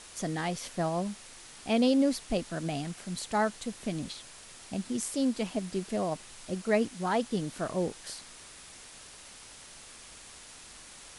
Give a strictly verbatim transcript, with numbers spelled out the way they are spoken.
It's a nice fellow, and a newspaper man from start to finish, and he seemed to have developed a great liking for Oakes.